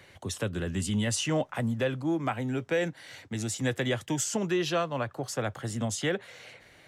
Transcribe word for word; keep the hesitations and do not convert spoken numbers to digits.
Au stade de la désignation, Anne Hidalgo, Marine Le Pen, mais aussi Nathalie Arthaud sont déjà dans la course à la présidentielle.